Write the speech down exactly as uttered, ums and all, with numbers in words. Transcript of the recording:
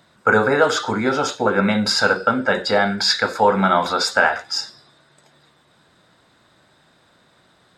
Prové dels curiosos plegaments serpentejants que formen els estrats.